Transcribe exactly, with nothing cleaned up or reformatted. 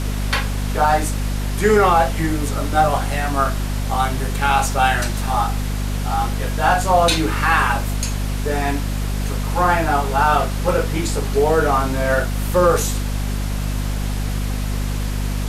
Guys, do not use a metal hammer on your cast iron top. Um, if that's all you have, then for crying out loud, put a piece of board on there first